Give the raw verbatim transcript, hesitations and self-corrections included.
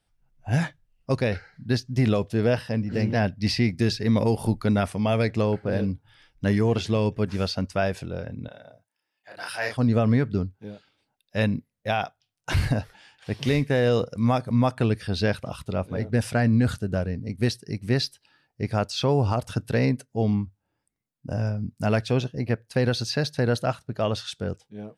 Hè? Oké, okay. Dus die loopt weer weg. En die denkt, nou, die zie ik dus in mijn ooghoeken naar Van Marwijk lopen. Ja. En naar Joris lopen. Die was aan het twijfelen. En uh, ja, daar ga je gewoon die warming-up doen. Ja. En ja, dat klinkt heel mak- makkelijk gezegd achteraf. Maar ja. ik ben vrij nuchter daarin. Ik wist, ik wist, ik had zo hard getraind om... Uh, nou, laat ik zo zeggen. Ik heb tweeduizend zes, tweeduizend acht heb ik alles gespeeld. Ja.